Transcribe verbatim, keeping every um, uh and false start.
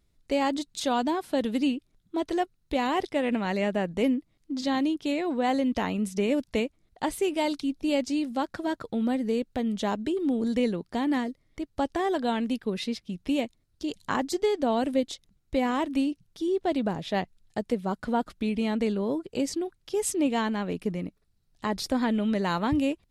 ਤੇ ਅੱਜ ਚੌਦਾਂ ਫਰਵਰੀ ਮਤਲਬ ਪਿਆਰ ਕਰਨ ਵਾਲਿਆਂ ਦਾ ਦਿਨ ਜਾਨੀ ਕਿ ਵੈਲੈਂਟਾਈਨਸ ਡੇ ਉੱਤੇ ਅਸੀਂ ਗੱਲ ਕੀਤੀ ਹੈ ਜੀ ਵੱਖ-ਵੱਖ ਉਮਰ ਦੇ ਪੰਜਾਬੀ ਮੂਲ ਦੇ ਲੋਕਾਂ ਨਾਲ ਤੇ ਪਤਾ ਲਗਾਉਣ ਦੀ ਕੋਸ਼ਿਸ਼ ਕੀਤੀ ਹੈ ਕਿ ਅੱਜ ਦੇ ਦੌਰ ਵਿੱਚ ਪਿਆਰ ਦੀ ਕੀ ਪਰਿਭਾਸ਼ਾ ਹੈ ਅਤੇ ਵੱਖ-ਵੱਖ ਪੀੜ੍ਹੀਆਂ ਦੇ ਲੋਕ ਇਸ ਨੂੰ ਕਿਸ ਨਿਗਾਹ ਨਾਲ ਵੇਖਦੇ ਨੇ। ਅੱਜ ਤੁਹਾਨੂੰ ਮਿਲਾਵਾਂਗੇ